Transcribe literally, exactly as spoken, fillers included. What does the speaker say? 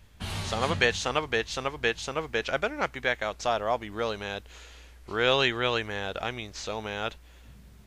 Son of a bitch, son of a bitch, son of a bitch, son of a bitch. I better not be back outside or I'll be really mad. Really, really mad. I mean so mad.